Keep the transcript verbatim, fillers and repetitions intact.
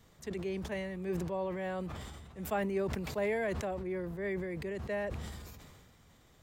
to the game plan and move the ball around and find the open player. I thought we were very, very good at that.